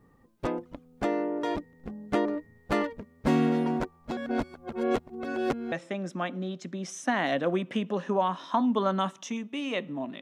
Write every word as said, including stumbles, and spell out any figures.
Things might need to be said? Are we people who are humble enough to be admonished?